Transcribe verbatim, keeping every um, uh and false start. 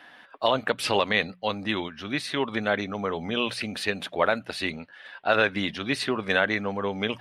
A l'encapçalament, on diu «Judici ordinari número mil cinc-cents quaranta-cinc», ha de dir «Judici ordinari número mil